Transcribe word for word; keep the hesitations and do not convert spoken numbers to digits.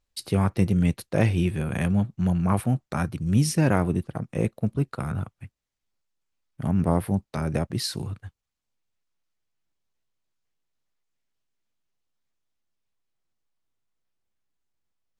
Tinha um atendimento terrível. É uma, uma má vontade miserável de trabalhar. É complicado, rapaz. É uma má vontade absurda.